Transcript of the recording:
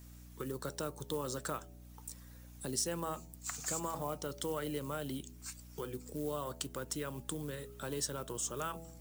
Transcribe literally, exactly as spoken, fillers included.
waliokataa kutoa zaka. Alisema kama hawatatoa ile mali walikuwa wakipatia Mtume alayhi salatu wasalam